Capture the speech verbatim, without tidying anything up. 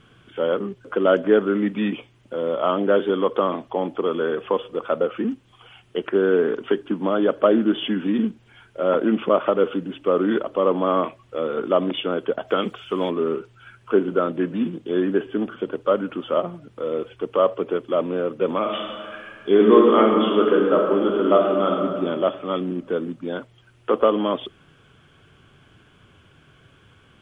Sahel, que la guerre de Libye euh, a engagé l'OTAN contre les forces de Kadhafi et que effectivement il n'y a pas eu de suivi. Euh, une fois Kadhafi disparu, apparemment euh, la mission a été atteinte selon le président Déby et il estime que c'était pas du tout ça, euh, c'était pas peut-être la meilleure démarche. Et l'autre angle sur lequel il a posé, c'est l'arsenal libyen, l'arsenal militaire libyen, totalement